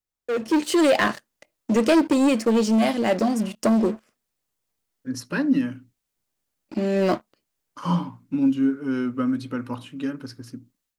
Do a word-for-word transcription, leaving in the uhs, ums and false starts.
Euh, culture et art. De quel pays est originaire la danse du tango? L'Espagne? Non. Oh, mon Dieu, euh, bah me dis pas le Portugal parce que c'est